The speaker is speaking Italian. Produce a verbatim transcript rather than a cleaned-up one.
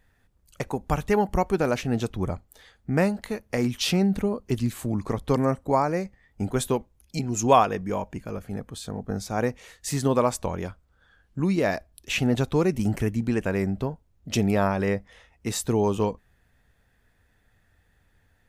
Ecco, partiamo proprio dalla sceneggiatura. Mank è il centro ed il fulcro attorno al quale, in questo inusuale biopic, alla fine possiamo pensare, si snoda la storia. Lui è sceneggiatore di incredibile talento, geniale, estroso.